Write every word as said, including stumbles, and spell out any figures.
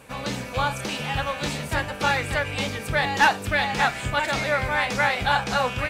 Evolution, philosophy, and evolution. Start the fire, start the engine, spread out, spread out. Watch out, we are right, right, uh-oh.